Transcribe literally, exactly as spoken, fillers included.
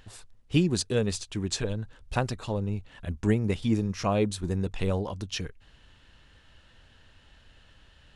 He was earnest to return, plant a colony, and bring the heathen tribes within the pale of the church.